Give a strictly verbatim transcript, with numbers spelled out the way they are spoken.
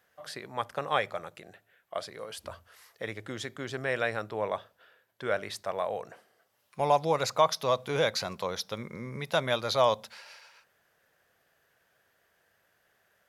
matkan aikanakin asioista. Eli kyllä se, kyllä se meillä ihan tuolla työlistalla on. Me ollaan vuodessa kaksituhattayhdeksäntoista. Mitä mieltä sä oot